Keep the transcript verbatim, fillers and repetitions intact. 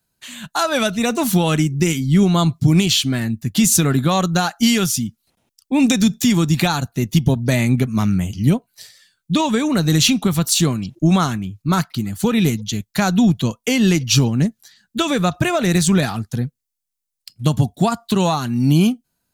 aveva tirato fuori The Human Punishment. Chi se lo ricorda? Io sì. Un deduttivo di carte tipo Bang, ma meglio, dove una delle cinque fazioni, umani, macchine, fuorilegge, caduto e legione, doveva prevalere sulle altre. Dopo quattro anni,